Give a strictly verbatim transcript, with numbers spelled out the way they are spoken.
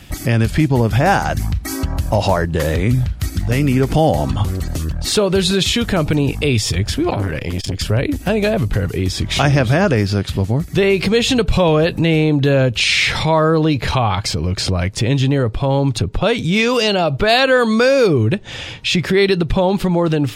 And if people have had a hard day, they need a poem. So there's this shoe company, Asics. We've all heard of Asics, right? I think I have a pair of Asics shoes. I have had Asics before. They commissioned a poet named uh, Charlie Cox, it looks like, to engineer a poem to put you in a better mood. She created the poem for more than